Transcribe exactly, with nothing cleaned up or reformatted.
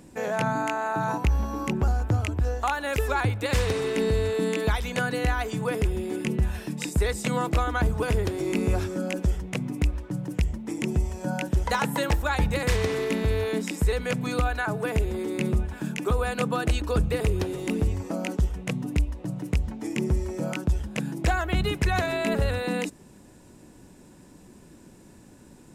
Yeah. On a Friday, riding on the highway. She said she won't come my way. That same Friday, she said make we run away, go where nobody go there. Tell me the place.